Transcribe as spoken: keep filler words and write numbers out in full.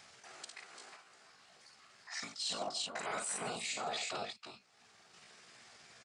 Хочу красные шорты.